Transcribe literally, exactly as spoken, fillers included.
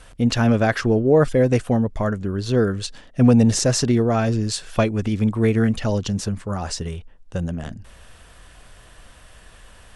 In time of actual warfare, they form a part of the reserves, and when the necessity arises, fight with even greater intelligence and ferocity than the men.